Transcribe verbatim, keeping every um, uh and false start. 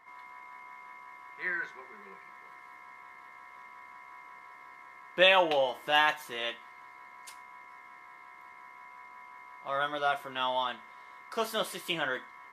Here's what we were looking for. Beowulf, that's it. I'll remember that from now on. Close enough, sixteen hundred.